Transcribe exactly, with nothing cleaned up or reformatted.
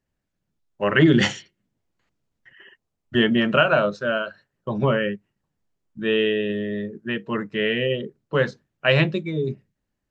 horrible, bien, bien rara, o sea, como de, de, de por qué, pues hay gente que,